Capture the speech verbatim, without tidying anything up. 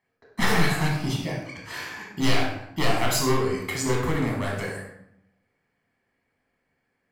yeah, yeah, yeah, absolutely. Because they're putting it right there.